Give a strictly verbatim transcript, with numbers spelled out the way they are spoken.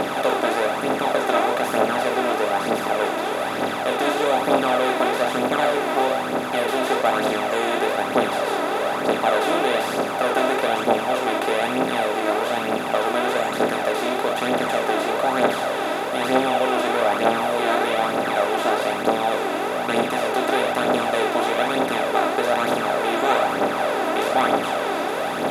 Entonces el trabajo que estaban haciendo los demás instaladores. Entonces yo con una localización grave por ejercer separación de, de frecuencias. Separaciones tratan de que las monjas me queden, digamos, en más o menos en setenta y cinco, ochenta, ochenta y cinco Hz. Ese número no se le vaya muy arriba a los a ciento veinte, ciento treinta, donde posiblemente va a empezar a sonar igual. Es bueno.